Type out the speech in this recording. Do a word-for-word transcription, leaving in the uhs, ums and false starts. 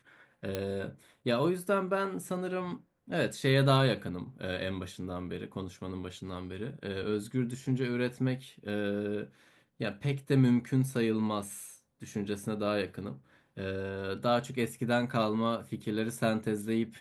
Ee, Ya o yüzden ben sanırım evet şeye daha yakınım, e, en başından beri, konuşmanın başından beri. Ee, özgür düşünce üretmek e, ya pek de mümkün sayılmaz düşüncesine daha yakınım. Ee, Daha çok eskiden kalma fikirleri sentezleyip